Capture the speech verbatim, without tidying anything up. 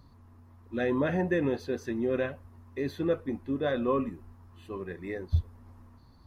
La imagen de Nuestra Señora es una pintura al óleo sobre lienzo.